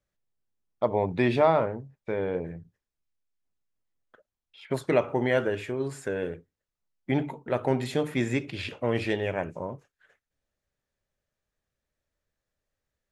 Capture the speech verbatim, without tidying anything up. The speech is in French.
Ah bon, déjà, hein, c'est- je pense que la première des choses, c'est une, co- la condition physique g- en général, hein.